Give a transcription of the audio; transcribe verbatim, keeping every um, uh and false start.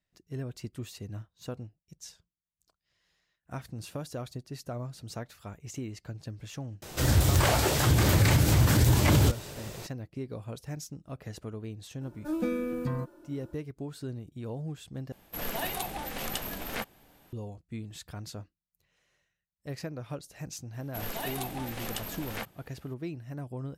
eller hvor tit du sender sådan et. Aftens første afsnit, det stammer som sagt fra Æstetisk Kontemplation. Alexander Kirkegaard Holst Hansen og Kasper Lovén Sønderby. De er begge bosiddende i Aarhus, men der ud over byens grænser. Alexander Holst Hansen, han er skolet ud i litteratur, og Kasper Lovén, han er rundet